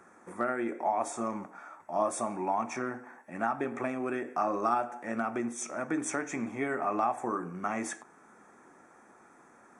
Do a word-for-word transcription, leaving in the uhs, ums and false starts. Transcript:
Very awesome, awesome launcher, and I've been playing with it a lot, and I've been I've been searching here a lot for nice